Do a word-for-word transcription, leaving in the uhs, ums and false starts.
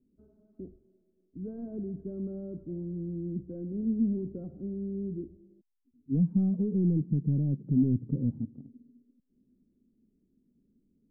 ذلك ما كنت منه تحيد وحاء إلى السكرات كموت كأو حقا